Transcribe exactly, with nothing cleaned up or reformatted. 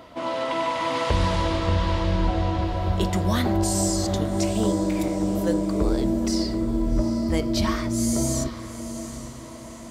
It wants to take the good, the just,